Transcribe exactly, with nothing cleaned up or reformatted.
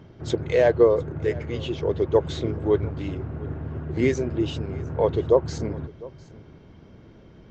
Zum Ärger der griechisch-orthodoxen wurden die wesentlichen orthodoxen